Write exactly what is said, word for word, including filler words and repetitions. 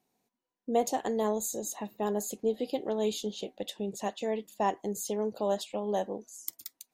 Meta-analyses have found a significant relationship between saturated fat and serum cholesterol levels.